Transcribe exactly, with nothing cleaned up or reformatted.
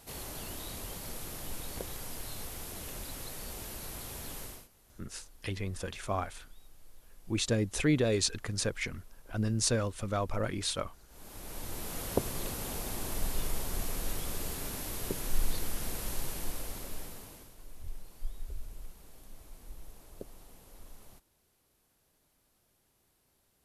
eighteen thirty-five. We stayed three days at Concepcion and then sailed for Valparaiso.